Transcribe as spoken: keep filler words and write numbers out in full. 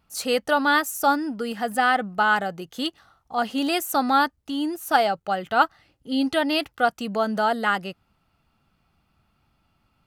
क्षेत्रमा सन् दुई हजार बाह्रदेखि अहिलेसम्म तिन सयपल्ट इन्टरनेट प्रतिबन्ध लागे।